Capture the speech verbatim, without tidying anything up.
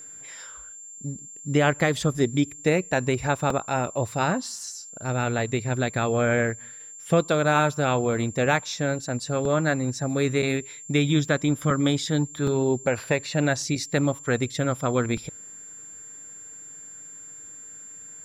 the archives of the big tech that they have uh, of us, about like they have like our photographs, our interactions, and so on. And in some way, they they use that information to perfection a system of prediction of our behavior.